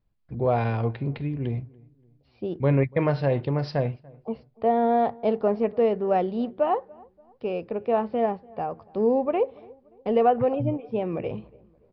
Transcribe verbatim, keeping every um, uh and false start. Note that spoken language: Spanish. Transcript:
Guau, qué increíble. Sí. Bueno, ¿y qué más hay? ¿Qué más hay? Está el concierto de Dua Lipa, que creo que va a ser hasta octubre. El de Bad Bunny es en diciembre.